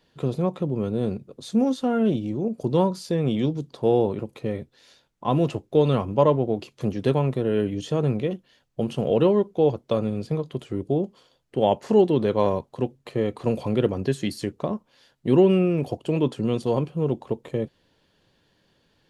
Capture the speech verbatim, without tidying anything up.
그래서 생각해 보면은 스무 살 이후 고등학생 이후부터 이렇게 아무 조건을 안 바라보고 깊은 유대 관계를 유지하는 게 엄청 어려울 것 같다는 생각도 들고 또 앞으로도 내가 그렇게 그런 관계를 만들 수 있을까? 이런 걱정도 들면서 한편으로 그렇게